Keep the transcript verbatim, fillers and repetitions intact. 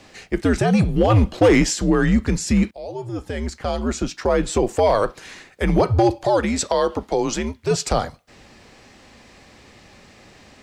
If there's any one place where you can see all of the things Congress has tried so far and what both parties are proposing this time.